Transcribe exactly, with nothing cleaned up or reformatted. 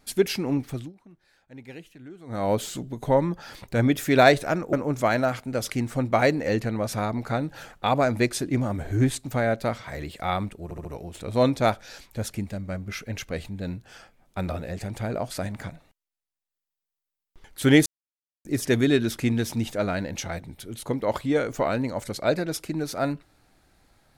switchen und versuchen, eine gerechte Lösung herauszubekommen, damit vielleicht an und Weihnachten das Kind von beiden Eltern was haben kann, aber im Wechsel immer am höchsten Feiertag, Heiligabend oder, oder Ostersonntag, das Kind dann beim entsprechenden anderen Elternteil auch sein kann. Zunächst ist der Wille des Kindes nicht allein entscheidend. Es kommt auch hier vor allen Dingen auf das Alter des Kindes an.